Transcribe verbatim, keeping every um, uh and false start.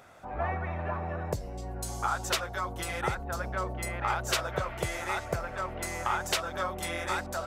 I tell her go get it. I tell her go get it. I tell her go get it. I tell her go get it. I tell her go get it.